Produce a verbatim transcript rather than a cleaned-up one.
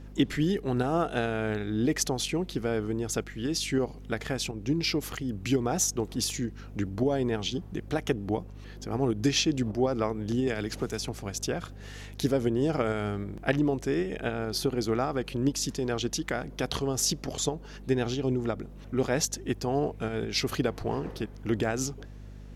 Et puis, on a euh, l'extension qui va venir s'appuyer sur la création d'une chaufferie biomasse, donc issue du bois énergie, des plaquettes de bois. C'est vraiment le déchet du bois lié à l'exploitation forestière qui va venir euh, alimenter euh, ce réseau-là avec une mixité énergétique à quatre-vingt-six pour cent d'énergie renouvelable. Le reste étant euh, chaufferie d'appoint, qui est le gaz.